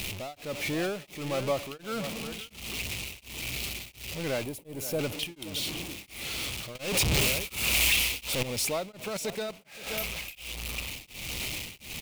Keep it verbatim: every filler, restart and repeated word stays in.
Back up here through my buck rigger. Look at that, I just made a set of twos. All right, so I'm going to slide my prusik up.